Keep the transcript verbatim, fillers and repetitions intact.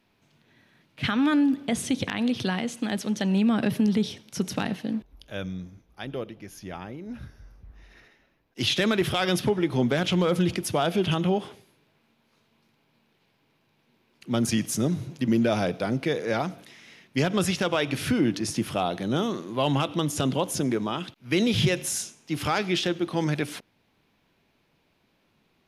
Kann man es sich eigentlich leisten, als Unternehmer öffentlich zu zweifeln? Ähm, eindeutiges Jein. Ich stelle mal die Frage ins Publikum. Wer hat schon mal öffentlich gezweifelt? Hand hoch. Man sieht's, ne? Die Minderheit, danke. Ja. Wie hat man sich dabei gefühlt, ist die Frage. Ne? Warum hat man es dann trotzdem gemacht? Wenn ich jetzt die Frage gestellt bekommen hätte,